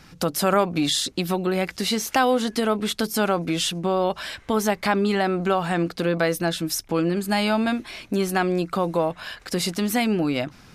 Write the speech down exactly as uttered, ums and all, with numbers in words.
to, co robisz i w ogóle jak to się stało, że ty robisz to, co robisz, bo poza Kamilem Blochem, który chyba jest naszym wspólnym znajomym, nie znam nikogo, kto się tym zajmuje.